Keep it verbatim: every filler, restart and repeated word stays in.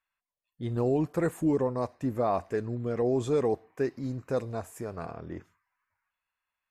Inoltre furono attivate numerose rotte internazionali.